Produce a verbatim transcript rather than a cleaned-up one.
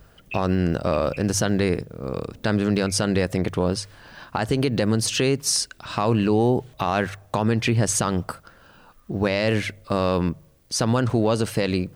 on uh, in the Sunday, uh, Times of India on Sunday, I think it was. I think it demonstrates how low our commentary has sunk, where um, someone who was a fairly